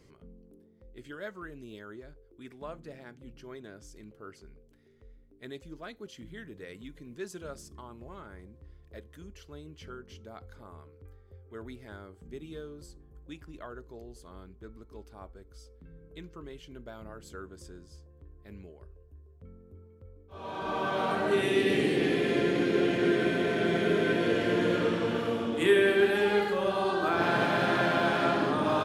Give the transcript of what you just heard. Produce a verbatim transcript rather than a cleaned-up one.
If you're ever in the area, we'd love to have you join us in person. And if you like what you hear today, you can visit us online at gooch lane church dot com, where we have videos, weekly articles on biblical topics, information about our services, and more.